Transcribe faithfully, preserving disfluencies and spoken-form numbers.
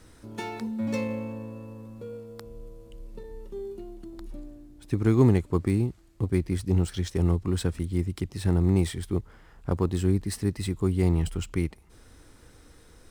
Στην προηγούμενη εκπομπή, ο ποιητής Δίνος Χριστιανόπουλος αφηγήθηκε τις αναμνήσεις του από τη ζωή της τρίτης οικογένειας στο σπίτι.